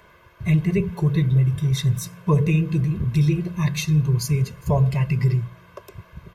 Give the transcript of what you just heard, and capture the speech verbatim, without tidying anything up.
Enteric-coated medications pertain to the delayed-action dosage form category.